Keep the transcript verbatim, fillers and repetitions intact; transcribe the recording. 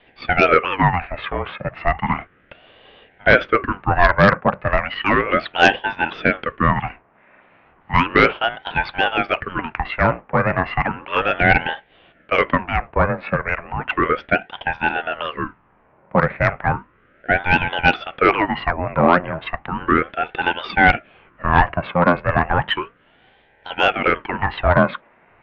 Sea la vida de Jesús, etcétera. Este fue el primer ver por televisión los viajes del Santo Padre. La imagen y los medios de comunicación pueden hacer un bien enorme, pero también pueden servir mucho a las tácticas del enemigo. Por ejemplo, cuando el universitario de segundo año se tumba al televisor a altas horas de la noche y ve durante unas horas